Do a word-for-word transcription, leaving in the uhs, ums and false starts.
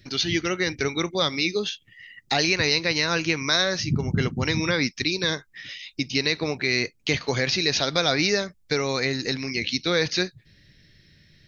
Entonces yo creo que entre un grupo de amigos, alguien había engañado a alguien más y como que lo pone en una vitrina y tiene como que, que escoger si le salva la vida, pero el, el muñequito este